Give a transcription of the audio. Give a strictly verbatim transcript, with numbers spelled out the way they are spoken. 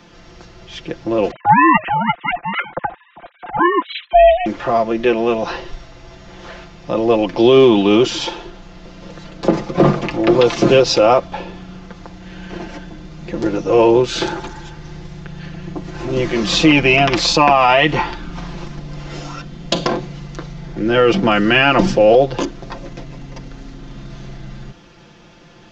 Just get a little. Probably did a little, let a little glue loose. We'll lift this up. Get rid of those. And you can see the inside. And there's my manifold.